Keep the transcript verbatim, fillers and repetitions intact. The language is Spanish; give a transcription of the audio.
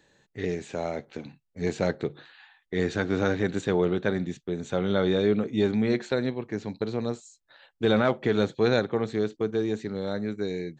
Exacto, exacto, exacto. Esa gente se vuelve tan indispensable en la vida de uno y es muy extraño porque son personas de la nada que las puedes haber conocido después de diecinueve años de,